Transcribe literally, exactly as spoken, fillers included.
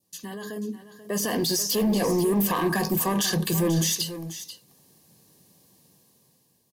schnelleren, besser im System der Union verankerten Fortschritt gewünscht.